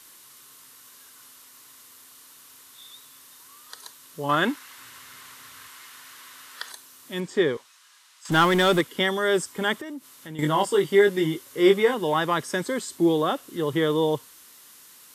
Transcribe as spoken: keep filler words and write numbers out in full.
One and two. So now we know the camera is connected, and you can also hear the Avia, the Liveox sensor, spool up. You'll hear a little